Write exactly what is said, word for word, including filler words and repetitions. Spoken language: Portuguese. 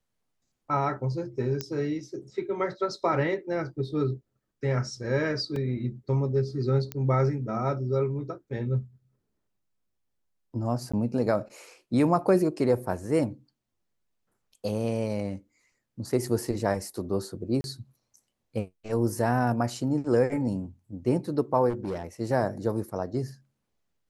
Ah, com certeza. Isso aí se- fica mais transparente, né? As pessoas têm acesso e, e tomam decisões com base em dados, vale muito a pena. Nossa, muito legal. E uma coisa que eu queria fazer é, não sei se você já estudou sobre isso, é, é usar machine learning dentro do Power B I. Você já, já ouviu falar disso?